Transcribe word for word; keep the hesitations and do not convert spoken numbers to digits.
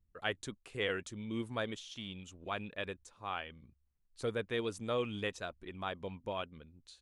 I took care to move my machines one at a time, so that there was no let-up in my bombardment.